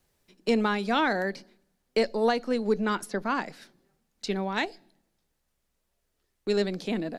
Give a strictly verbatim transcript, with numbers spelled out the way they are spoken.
in my yard, it likely would not survive. Do you know why? We live in Canada.